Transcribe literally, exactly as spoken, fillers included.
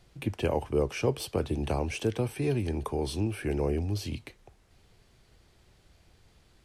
gibt er auch Workshops bei den Darmstädter Ferienkursen für Neue Musik.